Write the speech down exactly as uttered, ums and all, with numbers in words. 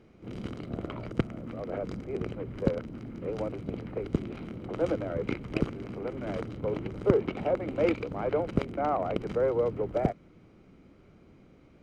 Uh, rather had to see this, but uh, they wanted me to take these preliminary, make these preliminary proposals first. Having made them, I don't think now I could very well go back.